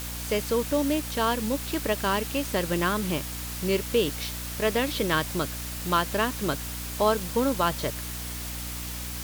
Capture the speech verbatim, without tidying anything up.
Sesotho में चार मुख्य प्रकार के सर्वनाम हैं, निरपेक्ष, प्रदर्शनात्मक, मात्रात्मक और गुणवाचक।